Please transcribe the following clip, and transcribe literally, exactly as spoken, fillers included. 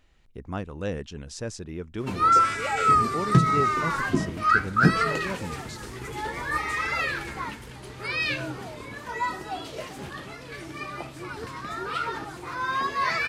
It might allege a necessity of doing this in order to give efficacy to the national revenues.